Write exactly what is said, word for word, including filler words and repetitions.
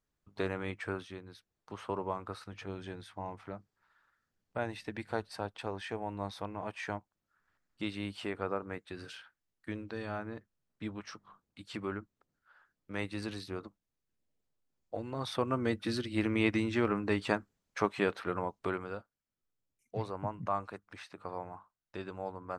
Bu denemeyi çözeceğiniz, bu soru bankasını çözeceğiniz falan filan. Ben işte birkaç saat çalışıyorum, ondan sonra açıyorum. Gece ikiye kadar Medcezir. Günde yani bir buçuk iki bölüm Medcezir izliyordum. Ondan sonra Medcezir yirmi yedinci bölümdeyken çok iyi hatırlıyorum o bölümü de. O zaman dank etmişti kafama. Dedim oğlum ben